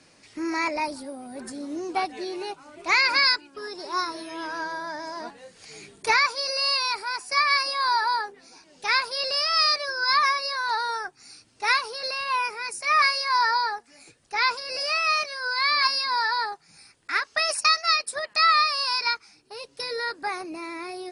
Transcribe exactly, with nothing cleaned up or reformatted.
मलाई यो जिन्दगीले कहाँ पुर्यायो, कहिले हँसायो कहिले रुवायो, कहिले हँसायो कहिले रुवायो, आफैसँग छुटाएर एक्लो बनायो।